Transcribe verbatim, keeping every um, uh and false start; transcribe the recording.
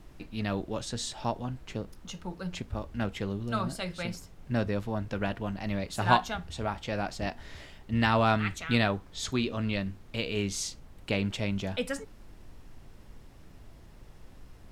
You know, what's this hot one? Chil- Chipotle. Chipotle. No, Cholula. No, Southwest. No, the other one, the red one. Anyway, it's a hot sriracha. That's it. And now, um, sriracha. You know, sweet onion. It is game changer. It doesn't.